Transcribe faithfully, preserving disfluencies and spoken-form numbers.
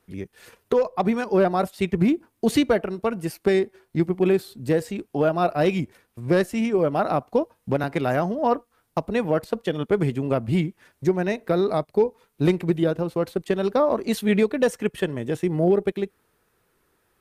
लिए। तो अभी मैं ओएमआर शीट भी उसी पैटर्न पर जिस पे यूपी पुलिस जैसी ओएमआर आएगी वैसी ही ओएमआर आपको बना के लाया हूं और अपने व्हाट्सएप चैनल पे भेजूंगा भी, जो मैंने कल आपको लिंक भी दिया था उस व्हाट्सएप चैनल का, और इस वीडियो के डिस्क्रिप्शन में जैसे मोर पे क्लिक